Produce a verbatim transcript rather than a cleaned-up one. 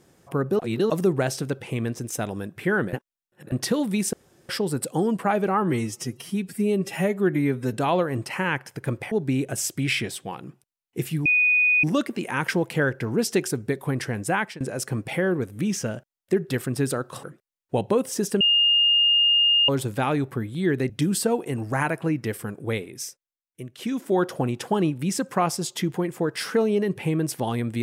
interoperability of the rest of the payments and settlement pyramid. Until Visa marshals its own private armies to keep the integrity of the dollar intact, the compare will be a specious one. If you look at the actual characteristics of Bitcoin transactions as compared with Visa, their differences are clear. While both systems dollars of value per year, they do so in radically different ways. In Q four twenty twenty, Visa processed two point four trillion dollars in payments volume via